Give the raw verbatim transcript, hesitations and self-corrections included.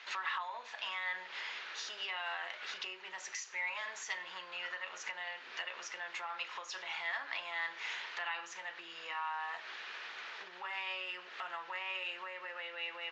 for health, and he uh, he gave me this experience, and he knew that it was gonna that it was gonna draw me closer to him, and that I was gonna be uh, way on a way way way way way way